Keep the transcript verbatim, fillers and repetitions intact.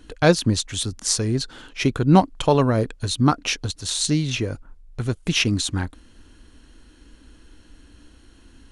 As mistress of the seas, she could not tolerate as much as the seizure of a fishing smack.